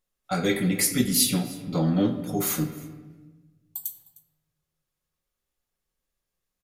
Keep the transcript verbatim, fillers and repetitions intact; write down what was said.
avec une expédition dans monts profonds.